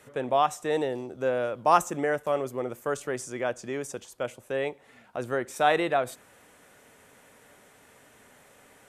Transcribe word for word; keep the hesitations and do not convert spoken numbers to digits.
in Boston, and the Boston Marathon was one of the first races I got to do. It was such a special thing. I was very excited. I was